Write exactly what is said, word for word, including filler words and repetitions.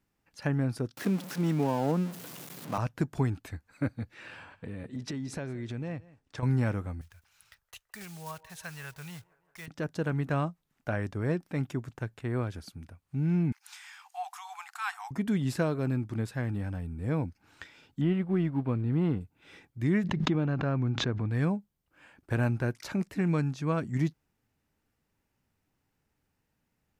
살면서 틈틈이 모아온 마트 포인트. 예, 이제 이사 가기 전에 정리하러 갑니다. 티끌 모아 태산이라더니 꽤 짭짤합니다. 나이도의 땡큐 부탁해요 하셨습니다. 음, 어, 그러고 보니까 여기도 이사 가는 분의 사연이 하나 있네요. 일구이구 번님이 늘 듣기만 하다 문자 보내요. 베란다 창틀 먼지와 유리